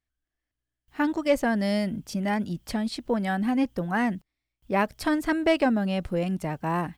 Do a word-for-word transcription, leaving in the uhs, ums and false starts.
한국에서는 지난 이천십오 년 한 해 동안 약 천삼백여 명의 보행자가